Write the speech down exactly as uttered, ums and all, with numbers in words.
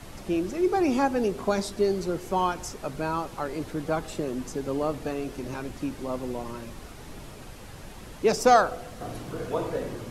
schemes. Anybody have any questions or thoughts about our introduction to the Love Bank and how to keep love alive? Yes, sir. One thing.